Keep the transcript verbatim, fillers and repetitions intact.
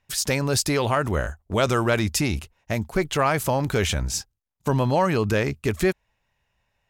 stainless steel hardware, weather-ready teak, and quick-dry foam cushions. For Memorial Day, get fifty